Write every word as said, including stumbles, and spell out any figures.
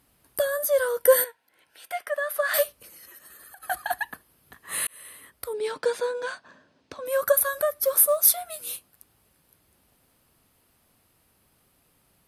炭治郎くん、見てください。富岡さんが、富岡さんが女装趣味に。